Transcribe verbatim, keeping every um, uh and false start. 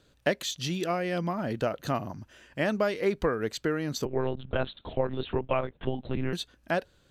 X G I M I dot com, and by Aiper. Experience the world's best cordless robotic pool cleaners at